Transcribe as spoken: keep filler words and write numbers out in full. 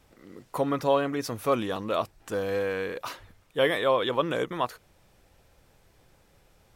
Kommentaren blir som följande att eh, jag, jag, jag var nöjd med matchen.